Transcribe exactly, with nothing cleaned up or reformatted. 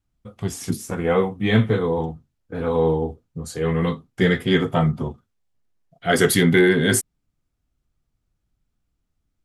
Pues estaría bien, pero, pero no sé, uno no tiene que ir tanto, a excepción de